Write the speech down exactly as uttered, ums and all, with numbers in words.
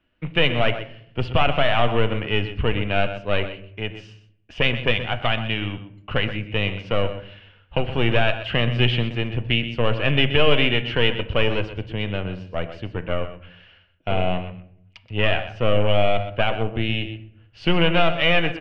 thing. Like the Spotify algorithm is pretty nuts. Like it's same thing. I find new crazy things. So hopefully that transitions into Beatsource, and the ability to trade the playlist between them is like super dope. Um, yeah, so uh, that will be soon enough, and it's